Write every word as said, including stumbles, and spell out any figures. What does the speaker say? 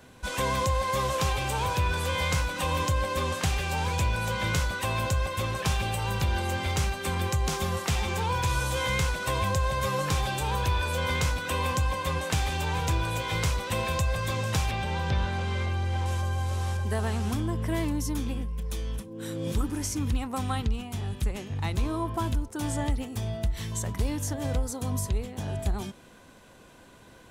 Давай мы на краю земли выбросим в небо монеты, они упадут у зари, согреются розовым светом.